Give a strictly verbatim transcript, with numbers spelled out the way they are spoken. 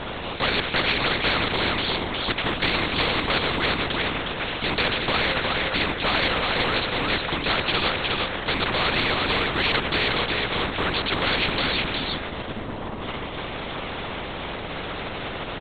by the friction of gamma waves, which were being blown by the wind. In that fire, the entire forest was Kundachala, when the body of Lord Rishabdeva burnt to ashes.